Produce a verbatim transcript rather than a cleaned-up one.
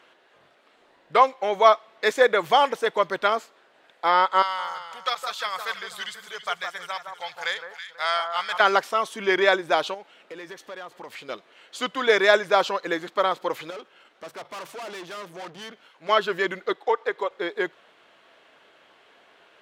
Donc, on va essayer de vendre ces compétences en, en, tout en sachant en fait les illustrer par des exemples concrets, euh, en mettant l'accent sur les réalisations et les expériences professionnelles. Surtout les réalisations et les expériences professionnelles, parce que parfois les gens vont dire, moi je viens d'une haute école,